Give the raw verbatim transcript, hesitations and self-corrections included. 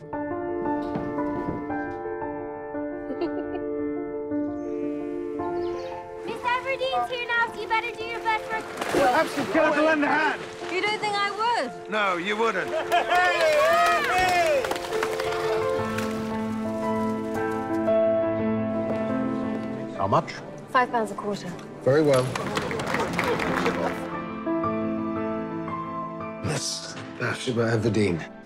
Miss Everdene's here now, so you better do your best work. Have some cat to lend a hand. You don't think I would? No, you wouldn't. Hey, hey, hey. How much? Five pounds a quarter. Very well. That's Bathsheba Everdene.